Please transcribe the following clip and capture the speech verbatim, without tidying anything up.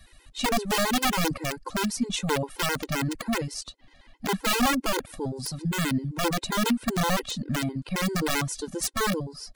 She was riding at anchor close inshore farther down the coast, and four boatfuls of men were returning from the merchantman carrying the last of the spoils.